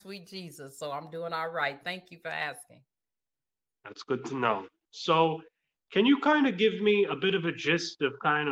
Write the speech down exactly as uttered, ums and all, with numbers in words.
sweet Jesus. So I'm doing all right. Thank you for asking. That's good to know. So can you kind of give me a bit of a gist of kind of